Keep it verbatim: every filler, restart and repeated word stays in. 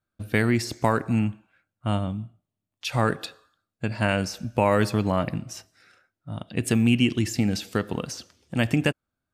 very Spartan um, chart that has bars or lines, uh, it's immediately seen as frivolous. And I think that